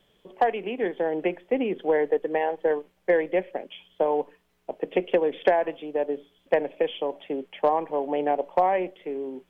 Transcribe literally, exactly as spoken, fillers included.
Party leaders are in big cities where the demands are very different. So a particular strategy that is beneficial to Toronto may not apply to